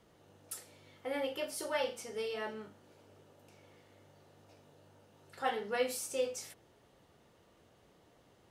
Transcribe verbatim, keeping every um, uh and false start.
And then it gives away to the um, kind of roasted